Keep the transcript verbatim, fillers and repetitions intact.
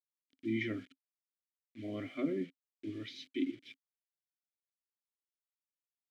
leisure, more hurry, more speed.